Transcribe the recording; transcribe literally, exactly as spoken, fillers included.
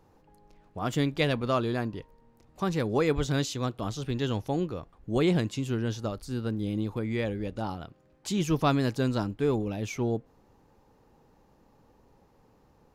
完全 get 不到流量点。况且我也不是很喜欢短视频这种风格，我也很清楚地认识到自己的年龄会越来越大了，技术方面的增长对我来说